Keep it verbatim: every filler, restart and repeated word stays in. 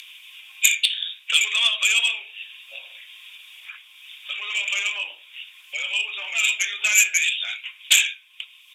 תלמוד אמר ביומרו, תלמוד אמר ביומרו, ביומרו זה אומר בי"ד בניסן.